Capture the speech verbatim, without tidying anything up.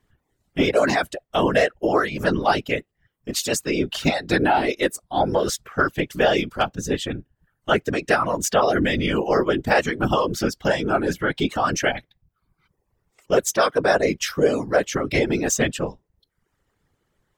You don't have to own it or even like it. It's just that you can't deny its almost perfect value proposition, like the McDonald's dollar menu or when Patrick Mahomes was playing on his rookie contract. Let's talk about a true retro gaming essential.